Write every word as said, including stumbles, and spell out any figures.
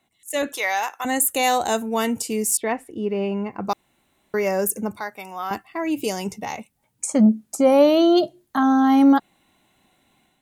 So, Kira, on a scale of one to stress eating a box of Oreos in the parking lot, how are you feeling today? Today, I'm